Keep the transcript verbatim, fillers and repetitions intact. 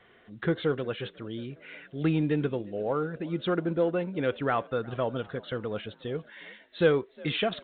Cook Serve Delicious three leaned into the lore that you'd sort of been building, you know, throughout the, the development of Cook Serve Delicious two. So is Chef's